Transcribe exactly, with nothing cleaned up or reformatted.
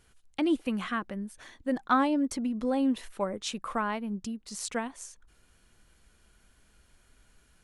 anything happens, then I am to be blamed for it," she cried in deep distress.